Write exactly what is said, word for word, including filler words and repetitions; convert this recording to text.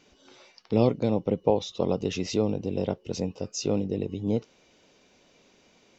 L'organo preposto alla decisione delle rappresentazioni delle vignette